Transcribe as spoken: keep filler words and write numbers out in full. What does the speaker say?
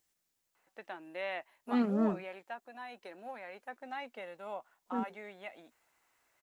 ってたんで、まあ、うんうん。もうやりたくないけどもうやりたくないけれど、ああいうやい